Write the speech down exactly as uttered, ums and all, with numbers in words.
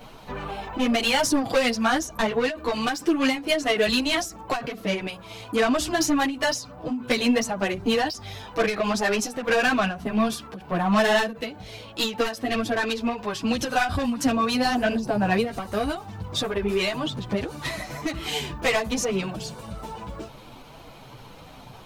Bienvenidas un jueves más al vuelo con más turbulencias de Aerolíneas Quack F M. Llevamos unas semanitas un pelín desaparecidas porque, como sabéis, este programa lo hacemos pues por amor al arte y todas tenemos ahora mismo pues mucho trabajo, mucha movida, no nos está dando la vida para todo. Sobreviviremos, espero, pero aquí seguimos.